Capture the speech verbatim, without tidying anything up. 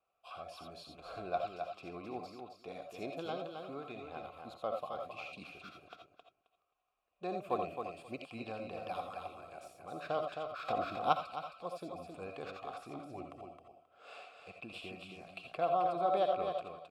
Heißen müssen. Lacht, lacht Theo Jost, der jahrzehntelang für den Herner Fußballverein die Stiefel schmiert. Denn von den elf Mitgliedern der damaligen ersten Mannschaft stammten acht aus dem Umfeld der Straße in Ulm. Etliche dieser Kicker waren sogar Bergleute.